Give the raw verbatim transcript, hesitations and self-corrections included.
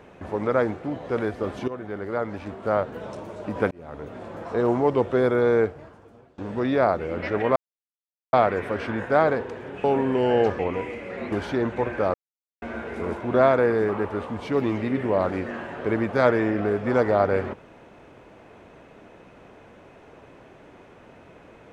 Diffonderà in tutte le stazioni delle grandi città italiane. È un modo per invogliare, agevolare, facilitare che sia importante curare le prescrizioni individuali per evitare il dilagare